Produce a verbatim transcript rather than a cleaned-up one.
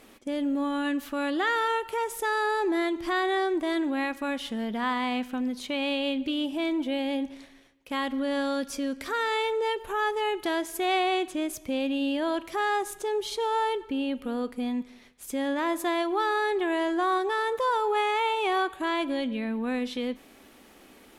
Did mourn for Larcasum and Panem, then wherefore should I from the trade be hindered? Cadwill too kind the proverb does say, 'tis pity old custom should be broken. Still as I wander along on the way, I'll cry, good your worship,